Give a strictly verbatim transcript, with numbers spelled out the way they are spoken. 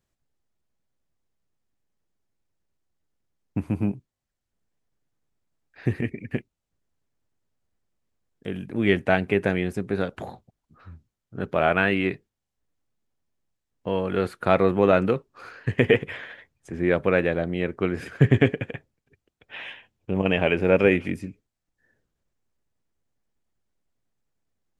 El, uy, el tanque también se empezó a... No le para a nadie. O los carros volando. Se se iba por allá la miércoles. Manejar eso era re difícil.